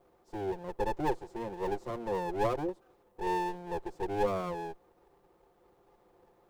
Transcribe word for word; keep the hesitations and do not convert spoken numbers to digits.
Sí, en operativos se siguen realizando diarios, en lo que sería